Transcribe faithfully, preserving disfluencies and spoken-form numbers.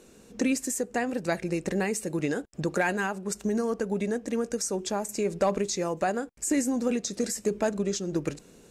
тридесети септември две хиляди и тринадесета година до края на август миналата година тримата в съучастие в Добрич и Албена са изнудвали четиридесет и пет годишна Добрич.